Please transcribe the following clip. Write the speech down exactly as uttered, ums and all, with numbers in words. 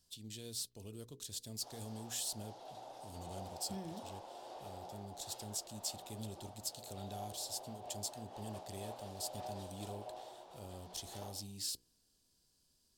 tím, že z pohledu jako křesťanského my už jsme v novém roce, mm. protože ten křesťanský církevní liturgický kalendář se s tím občanským úplně nekryje, tam vlastně ten nový rok přichází s